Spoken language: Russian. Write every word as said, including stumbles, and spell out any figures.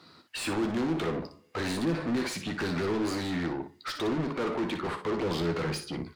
Сегодня утром президент Мексики Кальдерон заявил, что рынок наркотиков продолжает расти.